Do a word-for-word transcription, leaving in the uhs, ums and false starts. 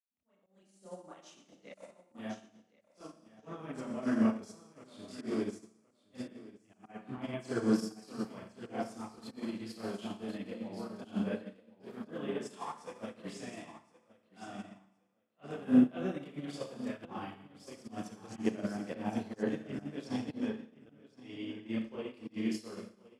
only so much you can do. Yeah. So, yeah. One of the things I'm wondering about this question too is, it, it was, you know, my, my answer was sort of like, sort of has an opportunity to sort of jump in and get more work done, but it really is toxic, like you're saying. Um, other than other than giving yourself a deadline for six months, if it doesn't get better, I'm getting out of here. Do you think there's anything that the, the employee can do sort of